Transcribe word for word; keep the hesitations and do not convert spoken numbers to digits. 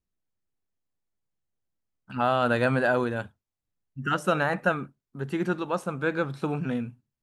اه ده جامد قوي ده. انت اصلا يعني انت بتيجي تطلب اصلا برجر بتطلبه منين؟